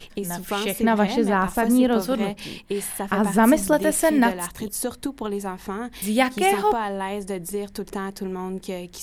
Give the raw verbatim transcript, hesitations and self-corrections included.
na všechna vaše zásadní rozhodnutí. A zamyslete se nad tím, z jakého